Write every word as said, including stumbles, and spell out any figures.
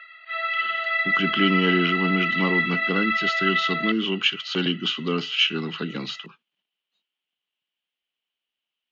Укрепление режима международных гарантий остается одной из общих целей государств-членов агентства.